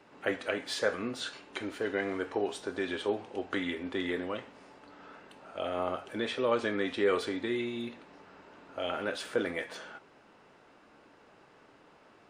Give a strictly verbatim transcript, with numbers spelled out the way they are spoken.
eight eighty-sevens, configuring the ports to digital, or B and D anyway. Uh, initializing the G L C D, uh, and that's filling it.